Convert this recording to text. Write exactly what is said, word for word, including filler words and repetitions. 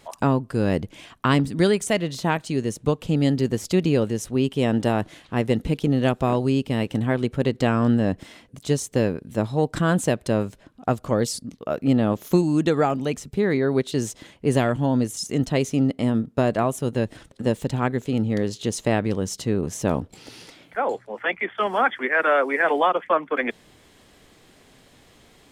Oh, good. I'm really excited to talk to you. This book came into the studio this week, and uh, I've been picking it up all week, and I can hardly put it down. The just the the whole concept of, of course, uh, you know, food around Lake Superior, which is, is our home, is enticing, um, but also the the photography in here is just fabulous too. So, oh well, thank you so much. We had a we had a lot of fun putting it.